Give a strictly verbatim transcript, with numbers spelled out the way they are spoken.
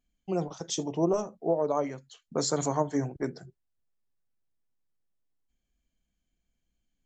انك ما خدتش بطوله واقعد عيط، بس انا فرحان فيهم جدا.